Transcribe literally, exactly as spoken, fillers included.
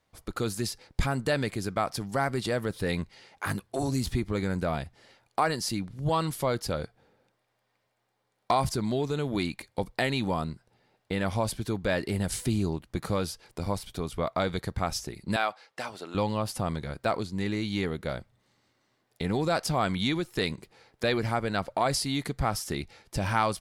because this pandemic is about to ravage everything and all these people are going to die. I didn't see one photo after more than a week of anyone in a hospital bed in a field because the hospitals were over capacity. Now, that was a long ass time ago. That was nearly a year ago. In all that time, you would think they would have enough I C U capacity to house